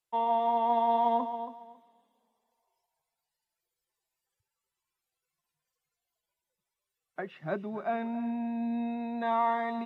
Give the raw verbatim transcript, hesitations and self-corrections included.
أشهد أن علي